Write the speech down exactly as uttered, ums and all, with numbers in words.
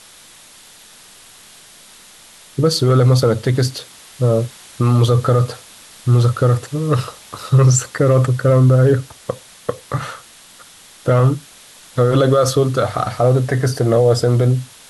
بس بيقول لك مثلا التكست، آه، المذكرات، المذكرات المذكرات والكلام ده، ايوه. تمام. فبيقول لك بقى سهولة ح- حلاوة التكست ان هو سيمبل،